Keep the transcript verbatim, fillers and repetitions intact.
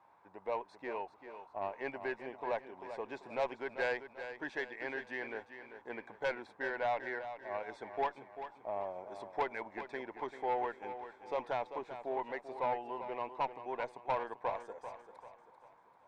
to develop skill uh, individually and collectively. So just another good day. Appreciate the energy and the, and the competitive spirit out here. Uh, it's important. Uh, it's important that we continue to push forward, and sometimes pushing forward makes us all a little bit uncomfortable. That's a part of the process.